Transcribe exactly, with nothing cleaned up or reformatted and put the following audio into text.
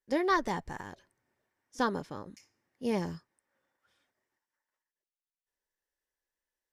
They're not that bad. Some of them. Yeah.